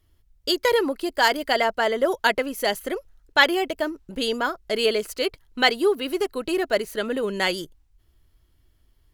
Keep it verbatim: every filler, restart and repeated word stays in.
ఇతర ముఖ్య కార్యకలాపాలలో అటవీశాస్త్రం, పర్యాటకం, బీమా, రియల్ ఎస్టేట్ మరియు వివిధ కుటీర పరిశ్రమలు ఉన్నాయి.